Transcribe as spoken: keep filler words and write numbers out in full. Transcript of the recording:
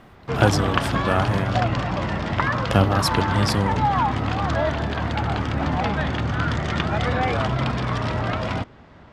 Also, von daher, da war es bei mir so.